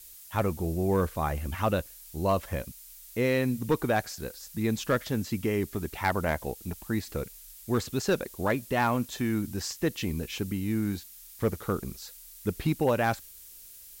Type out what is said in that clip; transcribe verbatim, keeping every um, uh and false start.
how to glorify him, how to love him. In the book of Exodus, the instructions he gave for the tabernacle and the priesthood were specific, right down to the stitching that should be used for the curtains. The people had asked,